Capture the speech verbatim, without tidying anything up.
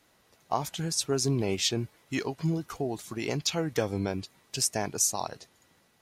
After his resignation, he openly called for the entire government to stand aside.